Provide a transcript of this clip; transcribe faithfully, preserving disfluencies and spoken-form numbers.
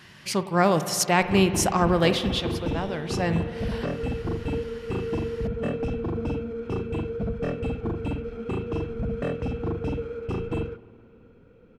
Personal growth stagnates our relationships with others, and